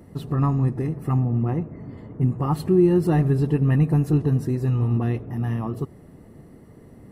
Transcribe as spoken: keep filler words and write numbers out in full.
This is Pranav Moite from Mumbai. In past two years, I visited many consultancies in Mumbai, and I also